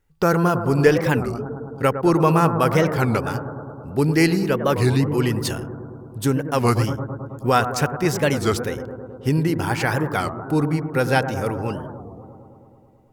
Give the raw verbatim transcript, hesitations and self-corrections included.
उत्तरमा बुन्देलखण्डी र पूर्वमा बघेलखण्डमा बुन्देली र बघेली बोलिन्छ, जुन अवधी वा छत्तीसगढी जस्तै हिन्दी भाषाहरूका पूर्वी प्रजातिहरू हुन्।